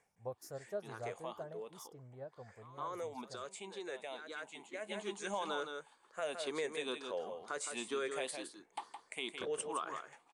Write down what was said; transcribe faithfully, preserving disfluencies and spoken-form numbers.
那可以花很多头。然后呢，我们只要轻轻的这样压进去，压进去之后呢，它的前面这个头，它其实就会开始可以拖出来。